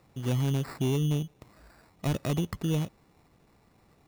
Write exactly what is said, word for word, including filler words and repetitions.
यह है शेल ने और एडिट किया